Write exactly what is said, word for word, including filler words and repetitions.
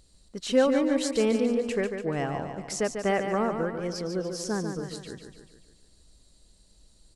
The children are standing the trip well, except that Robert is a little sun-blistered.